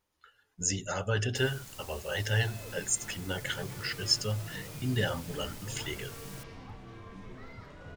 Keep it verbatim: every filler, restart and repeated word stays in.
Sie arbeitete aber weiterhin als Kinderkrankenschwester in der ambulanten Pflege.